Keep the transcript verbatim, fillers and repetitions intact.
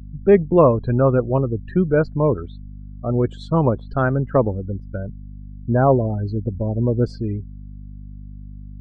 Big blow to know that one of the two best motors, on which so much time and trouble had been spent, now lies at the bottom of the sea.